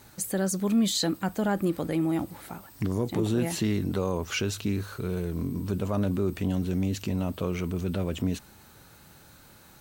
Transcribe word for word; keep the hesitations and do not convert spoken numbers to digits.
jest teraz burmistrzem, a to radni podejmują uchwałę. W opozycji Dziękuję. do wszystkich wydawane były pieniądze miejskie na to, żeby wydawać miejskie